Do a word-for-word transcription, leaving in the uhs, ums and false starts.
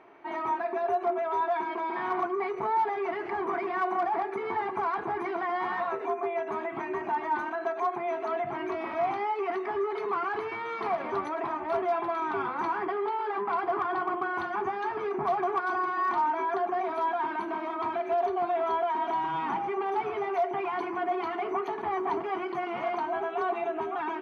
உன்னை போல இருக்கக்கூடிய உலகத்தில பார்த்ததில்லை கும்மிய தோழி பெண்ணு தாயா ஆனந்த கும்மிய தோழி பெண்ணு இருக்கங்குடி மாறி ஓடி ஓடி அம்மா ஆடு மூலம் பாடுவாளம்மா ஆதாளி போடுவாளா ஆராடதைய வாராடந்தைய வடகருந்தவை வாராடா அச்சிமலையில வேட்டையாடி மதை யானை கூட்டத்தை சங்கரித்து